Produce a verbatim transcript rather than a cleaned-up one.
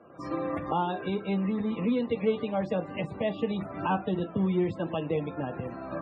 uh, in, in really reintegrating ourselves, especially after the two years ng pandemic natin.